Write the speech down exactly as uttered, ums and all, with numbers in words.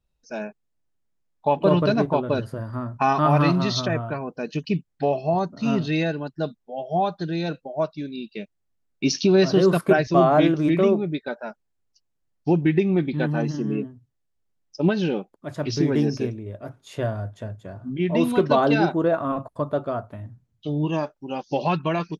सा है, कॉपर होता कॉपर है ना, के कलर कॉपर। जैसा है, हाँ। हाँ, हाँ हाँ हाँ ऑरेंजिश हाँ टाइप हाँ। का होता है, जो कि बहुत ही हाँ रेयर, मतलब बहुत रेयर, बहुत यूनिक है। इसकी वजह से अरे उसका उसके प्राइस, वो बाल बिड, भी तो। बिडिंग में बिका था। वो बिडिंग में बिका हम्म था हम्म हम्म इसीलिए, हम्म। समझ रहे हो, अच्छा इसी वजह ब्रीडिंग के से। लिए, अच्छा अच्छा अच्छा। और बिडिंग उसके मतलब बाल क्या, भी पूरे आंखों तक आते हैं। पूरा पूरा बहुत बड़ा